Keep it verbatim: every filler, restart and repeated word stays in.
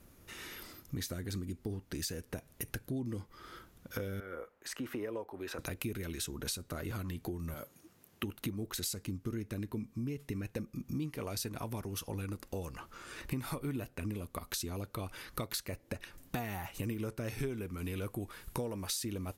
mistä aikaisemminkin puhuttiin, se, että, että kun ö, skifi-elokuvissa tai kirjallisuudessa tai ihan niin kuin tutkimuksessakin pyritään niin kuin miettimään, että minkälaisen avaruusolennot on, niin on yllättäen, niillä on kaksi jalkaa, kaksi kättä, pää ja niillä on jotain hölmö, niillä on joku kolmas silmä